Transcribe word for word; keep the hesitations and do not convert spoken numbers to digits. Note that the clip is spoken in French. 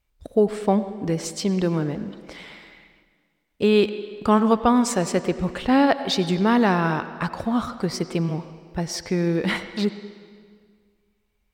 profond d'estime de moi-même. Et quand je repense à cette époque-là, j'ai du mal à, à croire que c'était moi, parce que j'ai